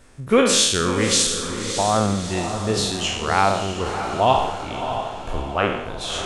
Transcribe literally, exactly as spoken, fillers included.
Good sir, responded Missus Rattle with lofty politeness.